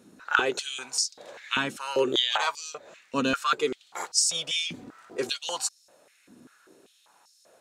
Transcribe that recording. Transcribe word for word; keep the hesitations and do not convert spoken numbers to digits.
iTunes, iPhone, yeah. whatever, or their fucking C D, if they're old